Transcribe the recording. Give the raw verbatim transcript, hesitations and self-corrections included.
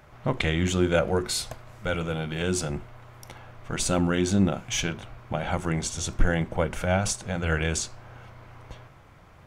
Okay, usually that works better than it is, and for some reason uh, should my hovering's disappearing quite fast, and there it is.